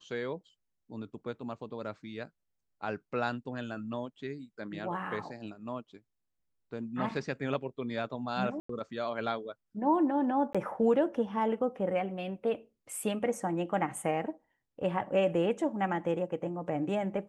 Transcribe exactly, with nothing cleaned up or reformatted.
museos donde tú puedes tomar fotografías al plancton en la noche y también wow. a los peces en la noche. Entonces, no ah, sé si has tenido la oportunidad de tomar no, fotografía bajo el agua. No, no, no, te juro que es algo que realmente siempre soñé con hacer. Es, eh, de hecho, es una materia que tengo pendiente